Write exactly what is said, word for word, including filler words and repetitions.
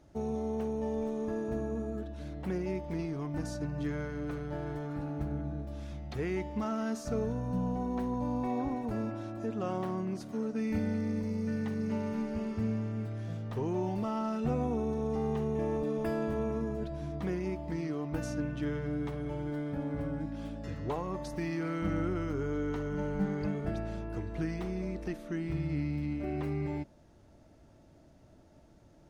Lord, make me your messenger. Take my soul, it longs for thee. Oh my Lord, make me your messenger that walks the earth completely free.